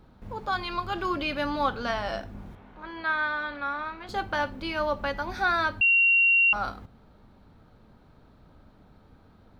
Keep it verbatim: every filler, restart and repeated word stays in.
พวกตอนนี้มันก็ดูดีไปหมดแหละมันนานนะไม่ใช่แป๊บเดียวอะไปตั้งห้าปีอะ